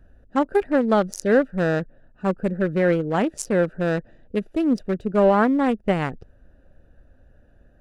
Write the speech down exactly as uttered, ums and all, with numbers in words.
How could her love serve her? How could her very life serve her if things were to go on like that?